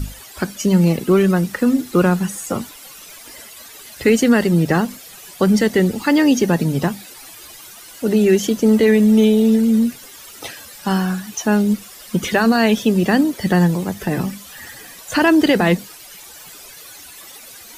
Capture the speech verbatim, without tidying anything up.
박진영의 놀 만큼 놀아봤어. 되지 말입니다. 언제든 환영이지 말입니다. 우리 유시진 대위님. 아, 참 이 드라마의 힘이란 대단한 것 같아요. 사람들의 말